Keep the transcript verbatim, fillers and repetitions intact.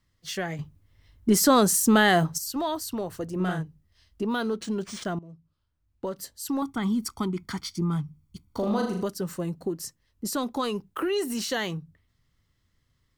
Try. The son smile small small for the man. The man not to notice am, but small time heat come dey catch the man. He comot the button for him coat. The sun come increase the shine.